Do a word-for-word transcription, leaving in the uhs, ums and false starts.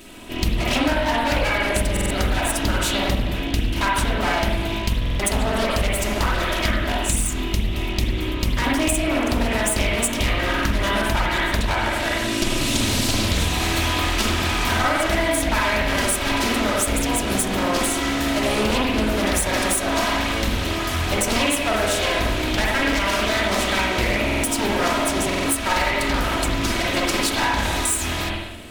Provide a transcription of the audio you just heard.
Remember, every artist is focused motion, capture life, and to hold it fixed upon the canvas. I'm Casey Winkleman of Sandy's Camera, and I'm a fine art photographer. I've always been inspired by the spectacle of sixties musicals and the unique movement of Cirque du Soleil. In today's photo shoot, my friend Allinger will try to marry these two worlds using inspired tones and vintage fabrics.